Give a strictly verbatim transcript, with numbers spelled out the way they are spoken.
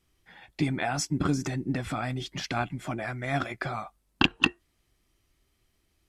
Dem ersten Präsidenten der Vereinigten Staaten von Amerika.